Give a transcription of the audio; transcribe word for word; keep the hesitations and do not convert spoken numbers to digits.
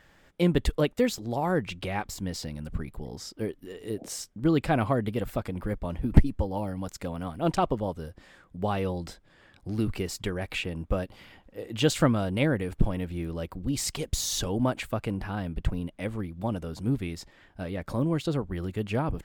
in between, like, there's large gaps missing in the prequels. It's really kind of hard to get a fucking grip on who people are and what's going on, on top of all the wild Lucas direction. But just from a narrative point of view, like, we skip so much fucking time between every one of those movies. Uh, yeah, Clone Wars does a really good job of